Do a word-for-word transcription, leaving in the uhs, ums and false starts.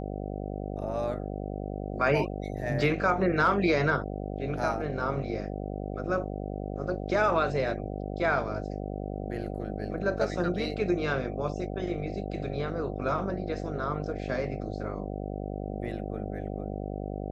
और भाई कॉफी है। जिनका आपने नाम लिया है ना, जिनका हाँ, आपने नाम लिया है, मतलब मतलब क्या आवाज है यार, क्या आवाज है। बिल्कुल मुझे बिल्कुल। लगता है कभी कभी संगीत की दुनिया में, मौसीकी म्यूजिक की दुनिया में गुलाम अली जैसा नाम तो शायद ही दूसरा हो। बिल्कुल बिल्कुल।